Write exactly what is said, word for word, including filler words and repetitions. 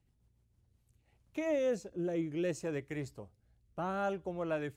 ¿Qué es la Iglesia de Cristo? Tal como la define